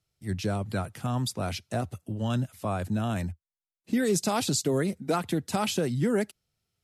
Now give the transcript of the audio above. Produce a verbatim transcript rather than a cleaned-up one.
yourjob.com slash ep159. Here is Tasha's story. Doctor Tasha Eurich